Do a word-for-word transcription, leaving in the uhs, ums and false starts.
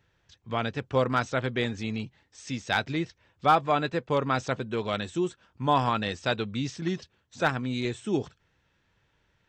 وانت پرمصرف بنزینی سیصد لیتر و وانت پرمصرف دوگانه سوز ماهانه صد و بیست لیتر سهمیه سوخت.